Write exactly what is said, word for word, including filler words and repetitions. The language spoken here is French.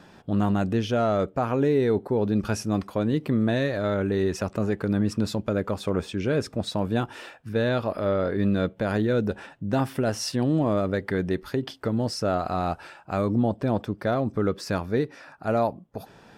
On en a déjà parlé au cours d'une précédente chronique, mais euh, les, certains économistes ne sont pas d'accord sur le sujet. Est-ce qu'on s'en vient vers euh, une période d'inflation euh, avec des prix qui commencent à, à, à augmenter en tout cas? On peut l'observer. Alors, pour